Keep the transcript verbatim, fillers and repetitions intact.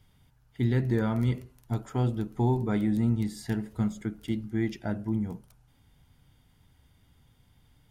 He led the army across the Po by using his self-constructed bridge at Bugno.